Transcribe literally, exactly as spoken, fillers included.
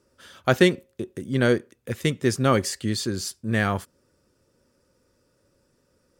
I think, you know, I think there's no excuses now